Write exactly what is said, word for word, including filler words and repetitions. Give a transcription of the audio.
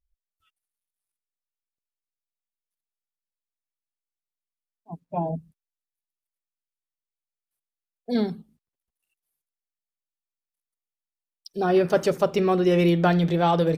Ok. Mm. No, io infatti ho fatto in modo di avere il bagno privato